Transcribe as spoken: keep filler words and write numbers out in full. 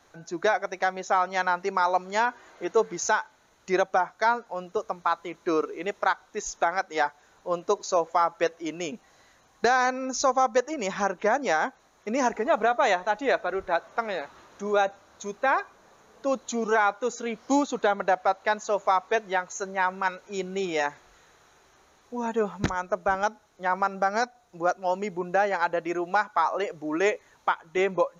juga ketika misalnya nanti malamnya itu bisa direbahkan untuk tempat tidur. Ini praktis banget ya untuk sofa bed ini. Dan sofa bed ini harganya, ini harganya berapa ya? Tadi ya baru datang ya, dua juta tujuh ratus ribu sudah mendapatkan sofa bed yang senyaman ini ya. Waduh, mantep banget, nyaman banget buat momi bunda yang ada di rumah, Pak Le, Bule, Pak D, Mbok